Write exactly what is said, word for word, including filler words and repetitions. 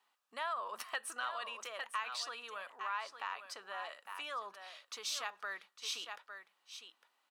No, that's not no, what he did. Actually, he, he went right Actually, back, went to, the right back to the field to, to shepherd sheep. shepherd sheep.